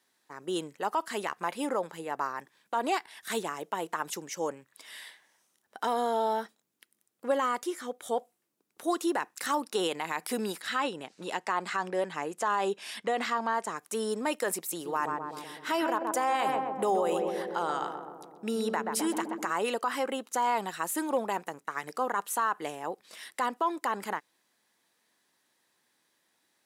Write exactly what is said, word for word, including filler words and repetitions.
สนามบินแล้วก็ขยับมาที่โรงพยาบาลตอนนี้ขยายไปตามชุมชนเอ่อเวลาที่เขาพบผู้ที่แบบเข้าเกณฑ์นะคะคือมีไข้เนี่ยมีอาการทางเดินหายใจเดินทางมาจากจีนไม่เกินสิบสี่วันให้รับแจ้งโดยเอ่อมีแบบชื่อจากไกด์แล้วก็ให้รีบแจ้งนะคะซึ่งโรงแรมต่างๆเนี่ยก็รับทราบแล้วการป้องกันขณะ